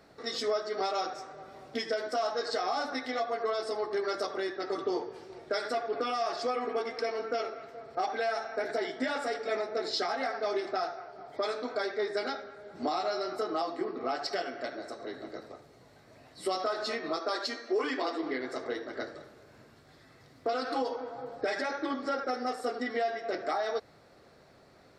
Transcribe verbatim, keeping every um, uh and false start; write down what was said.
शिवाजी महाराज की ज्यांचा आदर्श आज देखील आपण डोळ्यासमोर ठेवण्याचा प्रयत्न करतो, त्यांचा पुतळा अश्वारूढ बघितल्यानंतर, आपल्या त्यांचा इतिहास ऐकल्यानंतर शहारे अंगावर येतात, परंतु काही काही जण महाराजांचं नाव घेऊन राजकारण करण्याचा प्रयत्न करतात, स्वतःची मताची पोळी भाजून घेण्याचा प्रयत्न करतात. परंतु त्याच्यातून जर त्यांना संधी मिळाली तर काय